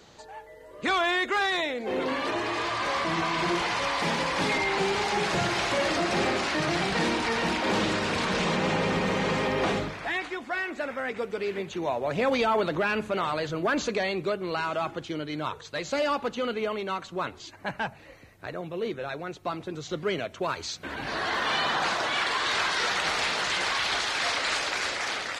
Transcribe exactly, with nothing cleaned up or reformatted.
Huey Green! Thank you, friends, and a very good good evening to you all. Well, here we are with the grand finales, and once again, good and loud opportunity knocks. They say opportunity only knocks once. I don't believe it. I once bumped into Sabrina twice.